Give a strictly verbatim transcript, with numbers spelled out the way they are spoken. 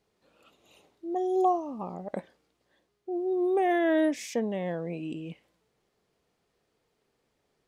Millar, mercenary.